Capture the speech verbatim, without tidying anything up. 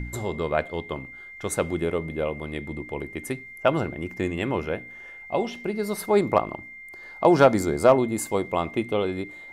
rozhodovať o tom, čo sa bude robiť alebo nebudú politici. Samozrejme, nikto iný nemôže. A už príde so svojím plánom. A už avizuje za ľudí svoj plán, títo ľudí.